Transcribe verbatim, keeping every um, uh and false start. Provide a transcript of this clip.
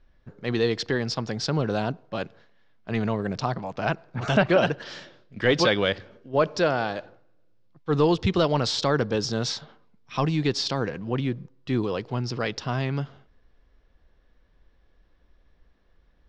maybe they've experienced something similar to that, but I don't even know we're going to talk about that. But that's good. Great segue. What, what uh, for those people that want to start a business, how do you get started? What do you do? Like, when's the right time?